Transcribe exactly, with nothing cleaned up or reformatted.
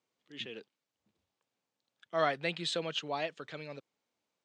Appreciate it. All right. Thank you so much, Wyatt, for coming on the